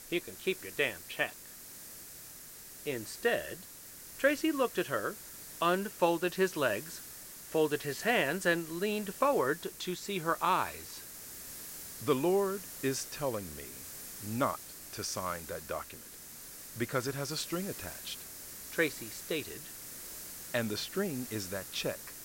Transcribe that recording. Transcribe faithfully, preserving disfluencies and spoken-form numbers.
You can keep your damn check." Instead, Tracy looked at her, unfolded his legs, folded his hands, and leaned forward to see her eyes. "The Lord is telling me not to sign that document because it has a string attached," Tracy stated. "And the string is that check